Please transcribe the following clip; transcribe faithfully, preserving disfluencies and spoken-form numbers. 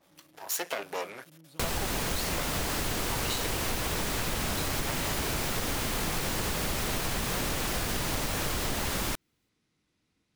Pour cet album,